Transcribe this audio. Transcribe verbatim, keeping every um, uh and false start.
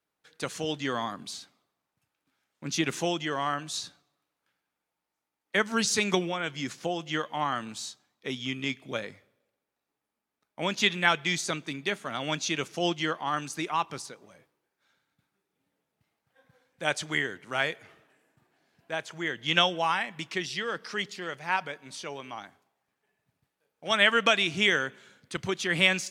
to fold your arms. I want you to fold your arms. Every single one of you, fold your arms a unique way. I want you to now do something different. I want you to fold your arms the opposite way. That's weird, right? That's weird. You know why? Because you're a creature of habit, and so am I. I want everybody here to put your hands